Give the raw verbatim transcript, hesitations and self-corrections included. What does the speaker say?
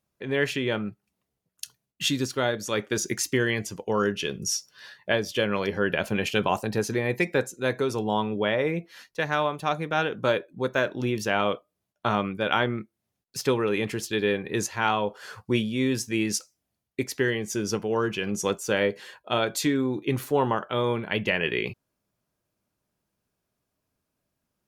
and there she um she describes like this experience of origins as generally her definition of authenticity. And I think that's, that goes a long way to how I'm talking about it. But what that leaves out um, that I'm still really interested in is how we use these experiences of origins, let's say, uh, to inform our own identity.